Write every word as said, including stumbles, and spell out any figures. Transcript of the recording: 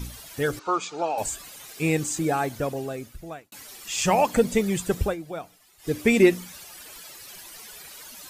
their first loss in N C double A play. Shaw continues to play well. Defeated